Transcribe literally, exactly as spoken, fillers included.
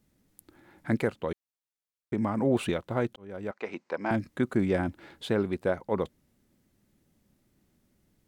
Hän kertoi oppimaan uusia taitoja ja kehittämään kykyjään selvitä odottamista